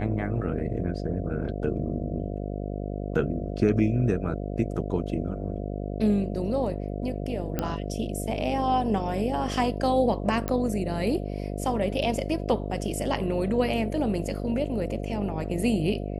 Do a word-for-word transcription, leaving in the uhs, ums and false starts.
ngắn ngắn rồi em sẽ mà tự tự chế biến để mà tiếp tục câu chuyện đó thôi. Ừ, đúng rồi, như kiểu là chị sẽ ờ, nói ờ, hai câu hoặc ba câu gì đấy, sau đấy thì em sẽ tiếp tục và chị sẽ lại nối đuôi em, tức là mình sẽ không biết người tiếp theo nói cái gì ý.